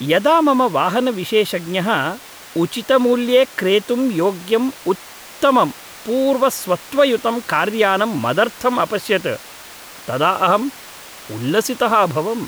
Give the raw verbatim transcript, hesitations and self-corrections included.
यदा मम वाहनविशेषज्ञः उचितमूल्ये क्रेतुं योग्यम् उत्तमं पूर्वस्वत्वयुतं कार्यानं मदर्थम् अपश्यत् तदा अहम् उल्लसितः अभवम्।